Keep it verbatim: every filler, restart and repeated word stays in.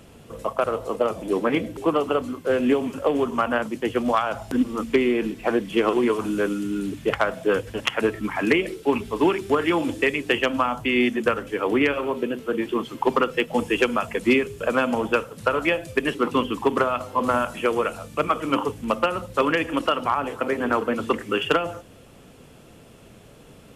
أقرت أضرب اليومين. كنا نضرب اليوم الأول معناها بتجمعات في الاتحادات الجهوية والاتحاد الاتحادات المحلية يكون حضوري، واليوم الثاني تجمع في الإدارة الجهوية. وبالنسبة لتونس الكبرى سيكون تجمع كبير أمام وزارة التربية بالنسبة لتونس الكبرى وما جاورها. أما فيما يخص المطالب فهنالك مطالب عالقة بيننا وبين سلطة الإشراف